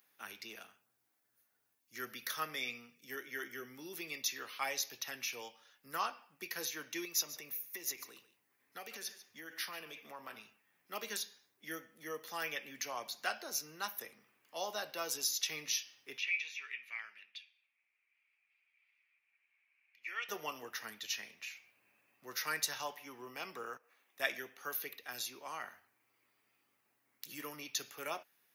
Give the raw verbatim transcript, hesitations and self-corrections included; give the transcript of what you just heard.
idea. You're becoming, you're, you're, you're moving into your highest potential, not because you're doing something physically, not because you're trying to make more money, not because you're, you're applying at new jobs. That does nothing. All that does is change, it changes your environment. You're the one we're trying to change. We're trying to help you remember that you're perfect as you are. You don't need to put up